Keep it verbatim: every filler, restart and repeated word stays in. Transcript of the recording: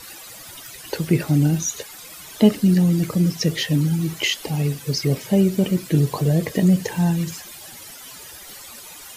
To be honest, let me know in the comment section which tie was your favorite. Do you collect any ties?